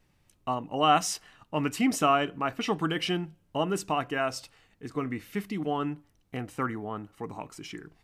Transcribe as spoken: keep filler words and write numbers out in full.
Um, alas, on the team side, my official prediction on this podcast is going to be fifty-one and thirty-one for the Hawks this year.